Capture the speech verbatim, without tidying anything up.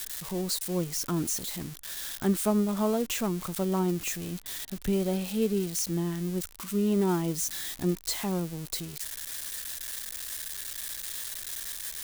A hoarse voice answered him, and from the hollow trunk of a lime tree appeared a hideous man with green eyes and terrible teeth.